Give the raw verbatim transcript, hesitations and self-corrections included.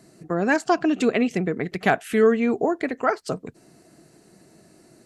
That's not going to do anything but make the cat fear you or get aggressive with you.